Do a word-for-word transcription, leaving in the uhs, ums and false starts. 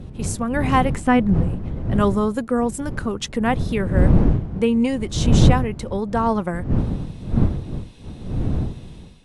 He swung her head excitedly, and although the girls in the coach could not hear her, they knew that she shouted to old Oliver,